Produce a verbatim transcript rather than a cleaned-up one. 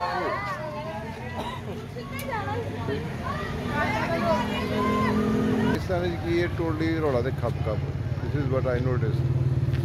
पाकिस्तान की ये टोटली रौला दे खप खप this is what I notice